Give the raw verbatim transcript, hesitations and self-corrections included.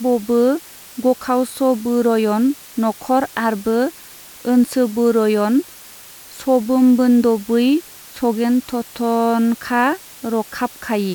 बबो गखावसबोरयन नखर आरबो ओनसोबोरयन सबोमबोन्दबै सगेनथथनखा रखाबखायि।